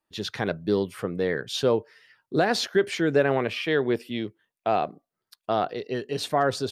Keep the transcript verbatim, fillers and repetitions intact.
just kind of build from there. So last scripture that I want to share with you, um, uh, as far as this